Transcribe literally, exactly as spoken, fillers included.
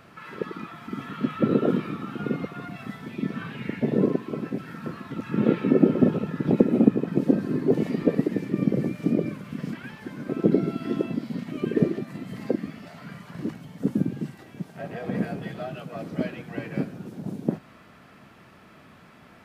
And here we have the line of our training radar.